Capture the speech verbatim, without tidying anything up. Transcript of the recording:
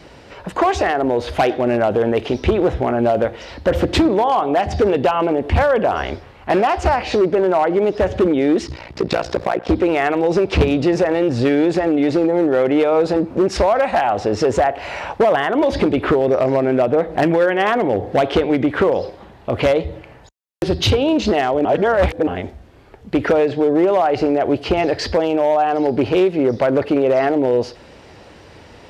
Of course animals fight one another and they compete with one another, but for too long that's been the dominant paradigm. And that's actually been an argument that's been used to justify keeping animals in cages and in zoos and using them in rodeos and in slaughterhouses, is that, well, animals can be cruel to one another, and we're an animal. Why can't we be cruel? Okay? There's a change now in our paradigm, because we're realizing that we can't explain all animal behavior by looking at animals